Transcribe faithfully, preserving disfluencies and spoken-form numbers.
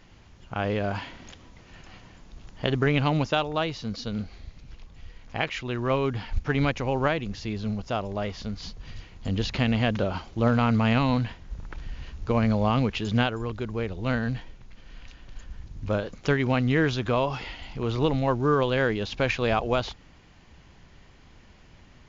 I uh, had to bring it home without a license, and actually rode pretty much a whole riding season without a license, and just kind of had to learn on my own going along, which is not a real good way to learn. But thirty-one years ago, it was a little more rural area, especially out west.